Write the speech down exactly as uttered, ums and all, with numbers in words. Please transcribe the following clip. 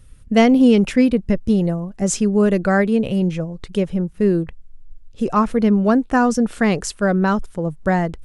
Then he entreated Peppino, as he would a guardian angel, to give him food. He offered him one thousand francs for a mouthful of bread,